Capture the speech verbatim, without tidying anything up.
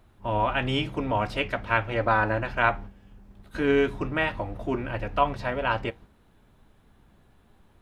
อ๋ออันนี้คุณหมอเช็คกับทางพยาบาลแล้วนะครับคือคุณแม่ของคุณอาจจะต้องใช้เวลาเตรียม